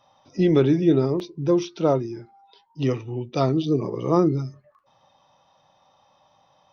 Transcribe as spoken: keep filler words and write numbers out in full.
i meridionals d'Austràlia i els voltants de Nova Zelanda.